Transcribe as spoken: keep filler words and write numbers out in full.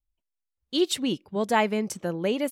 Each week, we'll dive into the latest